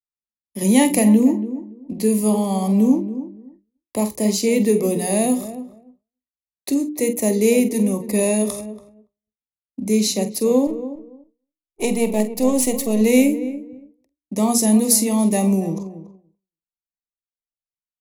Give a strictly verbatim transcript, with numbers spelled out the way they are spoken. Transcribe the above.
Rien qu'à nous, devant nous, partagé de bonheur, tout étalé de nos cœurs, des châteaux et des bateaux étoilés dans un océan d'amour.